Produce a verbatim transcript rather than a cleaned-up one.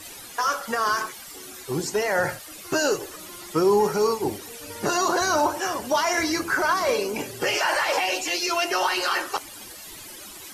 Knock, knock. Who's there? Boo. Boo-hoo. Boo-hoo! Why are you crying? Because I hate you, you annoying unf-